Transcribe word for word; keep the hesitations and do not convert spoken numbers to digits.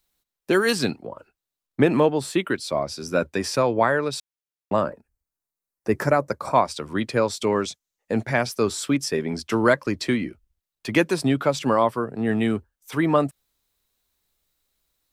There isn't one. Mint Mobile's secret sauce is that they sell wireless online. They cut out the cost of retail stores and pass those sweet savings directly to you. To get this new customer offer and your new three-month